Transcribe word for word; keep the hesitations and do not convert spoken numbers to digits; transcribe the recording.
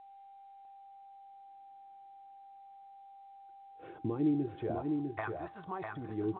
My name is Jeff, My name is and Jeff. This is my and studio